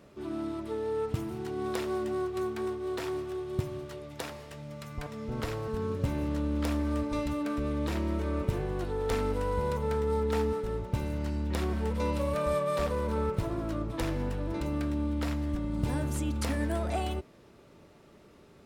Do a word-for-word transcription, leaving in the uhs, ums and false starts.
Love's eternal angel.